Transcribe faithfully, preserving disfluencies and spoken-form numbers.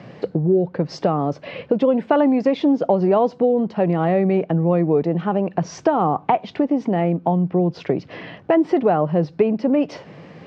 Walk of Stars. He'll join fellow musicians Ozzy Osbourne, Tony Iommi and Roy Wood in having a star etched with his name on Broad Street. Ben Sidwell has been to meet